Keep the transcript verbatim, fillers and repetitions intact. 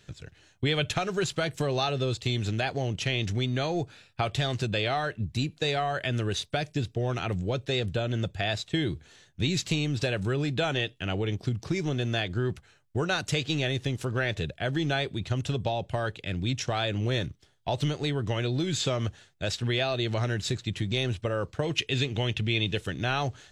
answer. We have a ton of respect for a lot of those teams, and that won't change. We know how talented they are, deep they are, and the respect is born out of what they have done in the past, too. These teams that have really done it, and I would include Cleveland in that group, we're not taking anything for granted. Every night we come to the ballpark and we try and win. Ultimately, we're going to lose some. That's the reality of one hundred sixty-two games, but our approach isn't going to be any different now